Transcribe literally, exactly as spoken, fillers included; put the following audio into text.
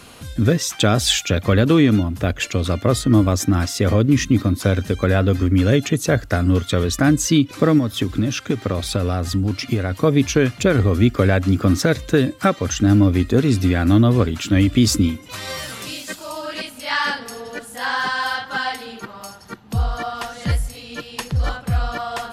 Весь час ще колядуємо, так що запросимо вас на сьогоднішні концерти колядок в Мілейчицях та Нурцьовій станції, промоцію книжки про села Збуч і Раковичі, чергові колядні концерти, а почнемо від різдвяно-новорічної пісні.